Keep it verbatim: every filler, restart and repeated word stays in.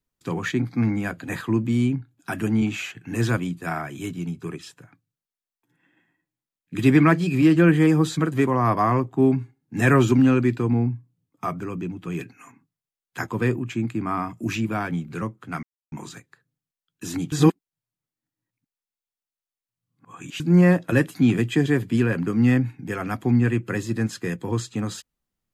to Washington nijak nechlubí a do níž nezavítá jediný turista. Kdyby mladík věděl, že jeho smrt vyvolá válku, nerozuměl by tomu a bylo by mu to jedno. Takové účinky má užívání drog na mozek. Zní Pojíždně letní večeře v Bílém domě byla na poměry prezidentské pohostinnosti